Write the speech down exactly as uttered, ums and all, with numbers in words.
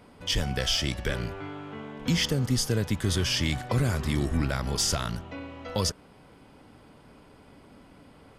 Csendességben. Isten tiszteleti közösség a rádió hullámhosszán. Az